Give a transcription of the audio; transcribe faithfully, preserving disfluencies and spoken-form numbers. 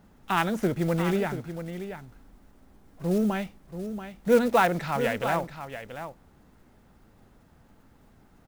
อ่านหนังสือพิมพ์วันนี้หรือยังพิมพ์วันนี้หรือยังรู้ไหมรู้ไหมเรื่องนั้นกลายเป็นข่าวใหญ่ไปแล้วข่าวใหญ่ไปแล้ว